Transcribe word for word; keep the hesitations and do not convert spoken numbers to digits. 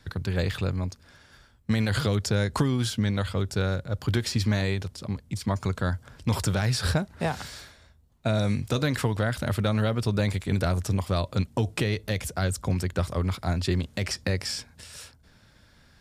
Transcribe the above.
te regelen. Want minder grote crews, minder grote uh, producties mee. Dat is allemaal iets makkelijker nog te wijzigen. Ja. Um, dat denk ik voor ook werkt. En voor Down the Rabbit Hole denk ik inderdaad dat er nog wel een oké okay act uitkomt. Ik dacht ook nog aan Jamie X X.